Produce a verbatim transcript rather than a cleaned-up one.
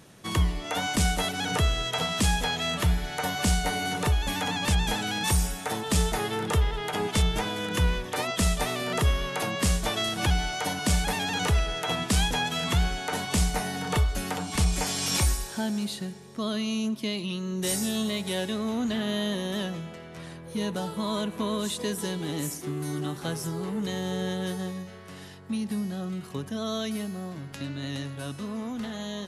همیشه با این که این دل نگرونه، یه بهار پشت زمستون و خزونه، میدونم خدای ما که مهربونه.